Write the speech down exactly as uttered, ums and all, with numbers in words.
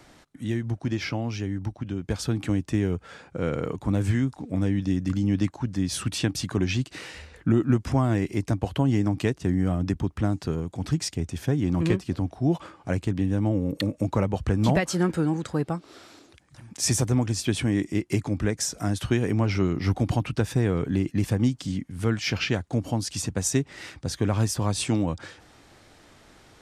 Il y a eu beaucoup d'échanges, il y a eu beaucoup de personnes qui ont été, euh, euh, qu'on a vues, on a eu des, des lignes d'écoute, des soutiens psychologiques. Le, le point est, est important, il y a une enquête, il y a eu un dépôt de plainte contre X qui a été fait, il y a une enquête mmh. qui est en cours, à laquelle bien évidemment on, on, on collabore pleinement. Qui patine un peu, non, vous ne trouvez pas ? C'est certainement que la situation est, est, est complexe à instruire et moi je, je comprends tout à fait euh, les, les familles qui veulent chercher à comprendre ce qui s'est passé parce que la restauration... Euh,